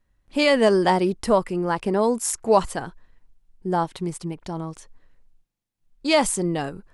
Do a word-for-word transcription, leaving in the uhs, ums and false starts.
"Hear the laddie talking like an old squatter," laughed Mister MacDonald. "Yes and no.